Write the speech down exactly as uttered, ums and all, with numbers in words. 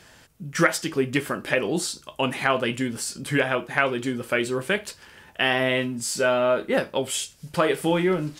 drastically different pedals on how they do this, to how how they do the phaser effect. And uh, yeah, I'll play it for you and